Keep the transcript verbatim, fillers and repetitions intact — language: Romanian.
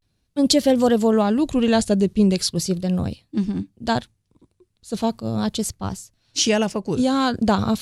În ce fel vor evolua lucrurile, asta depinde exclusiv de noi. Uh-huh. Dar să facă acest pas. Și ea l-a făcut. Ea, da, a